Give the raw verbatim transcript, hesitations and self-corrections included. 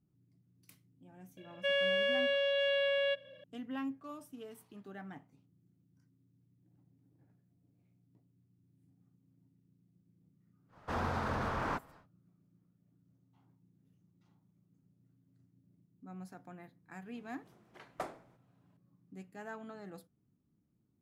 Y ahora sí vamos a poner el blanco. El blanco sí es pintura mate. Vamos a poner arriba de cada uno de los